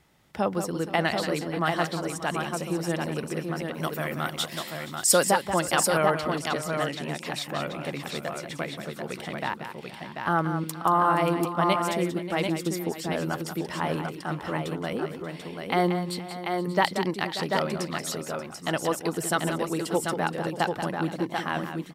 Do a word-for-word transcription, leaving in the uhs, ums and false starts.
Pub was a little, and actually my husband was studying, so he was earning a little bit of money, but not very much. So at that point, our priority was just managing our cash flow and getting through that situation before we came back. Um, I, with my next two babies, was fortunate enough to be paid um, parental leave, and and that didn't actually go into my sleep, and it was it was something that we talked about, but at that point we didn't have.